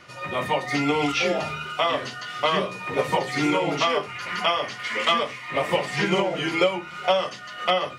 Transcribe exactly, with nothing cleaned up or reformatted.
La force du nom, un, un, la force du nom, un, un, un, la force du nom, you know, un, un.